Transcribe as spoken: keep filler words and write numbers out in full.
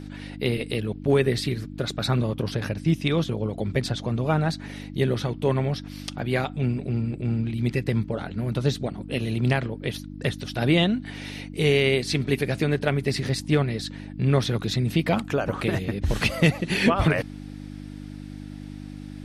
eh, eh, lo puedes ir traspasando a otros ejercicios, luego lo compensas cuando ganas, y en los autónomos había un, un, un límite temporal, ¿no? Entonces, bueno, el eliminarlo, es, esto está bien. Eh, simplificación de trámites y gestiones, no sé lo que significa. Claro. Porque... porque, wow, porque